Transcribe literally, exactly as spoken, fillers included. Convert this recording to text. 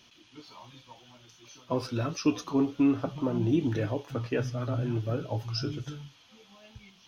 Aus Lärmschutzgründen hat man neben der Hauptverkehrsader einen Wall aufgeschüttet.